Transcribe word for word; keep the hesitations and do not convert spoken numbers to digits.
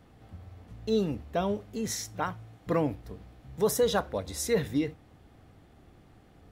Então está pronto. Você já pode servir